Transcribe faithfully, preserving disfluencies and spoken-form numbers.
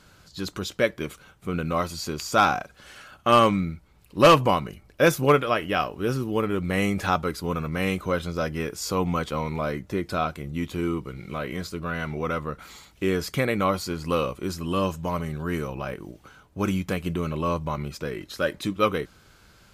It's just perspective from the narcissist side. Um, love bombing. That's one of the, like, yo, this is one of the main topics, one of the main questions I get so much on, like, TikTok and YouTube and, like, Instagram or whatever, is, can a narcissist love? Is the love bombing real? Like, what are you thinking during the love bombing stage? Like, to, okay,